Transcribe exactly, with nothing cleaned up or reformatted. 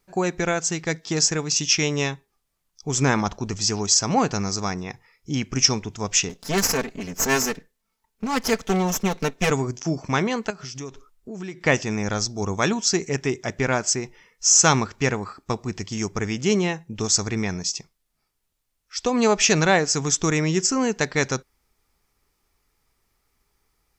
такой операции, как кесарево сечение. Узнаем, откуда взялось само это название, и при чем тут вообще кесарь или цезарь. Ну а те, кто не уснет на первых двух моментах, ждет увлекательный разбор эволюции этой операции с самых первых попыток ее проведения до современности. Что мне вообще нравится в истории медицины, так это